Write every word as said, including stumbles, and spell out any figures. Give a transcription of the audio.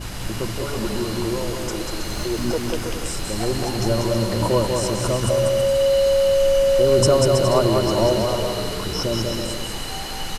Ladies and gentlemen of the chorus have come. They were telling the audience all